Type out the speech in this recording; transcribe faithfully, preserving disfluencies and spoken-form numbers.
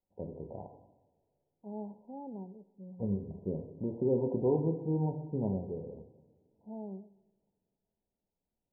たりとか。ああ、そうなんですね。そうなんですよ。で、すごい僕動物も好きなので、はい。